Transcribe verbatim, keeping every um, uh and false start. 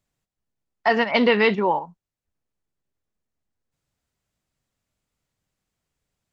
As an individual.